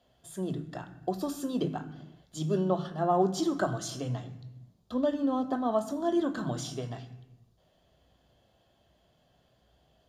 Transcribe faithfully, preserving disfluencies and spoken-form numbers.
すぎるか遅すぎれば自分の鼻は落ちるかもしれない。隣の頭はそがれるかもしれない。